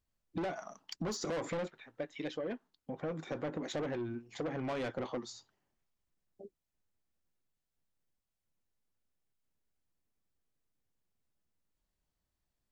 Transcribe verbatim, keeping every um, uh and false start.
لا بص، اه في ناس بتحبها تقيله شويه، وفي ناس بتحبها تبقى شبه ال... شبه الميه كده خالص.